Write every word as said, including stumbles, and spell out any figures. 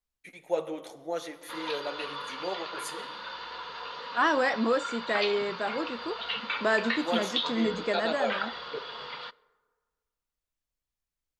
Puis quoi d'autre? Moi, j'ai fait euh, l'Amérique du Nord aussi. Ah ouais, moi aussi, t'es allé par où du coup? Bah du coup tu Moi, m'as je dit que suis tu venais allé du au Canada, Canada. non?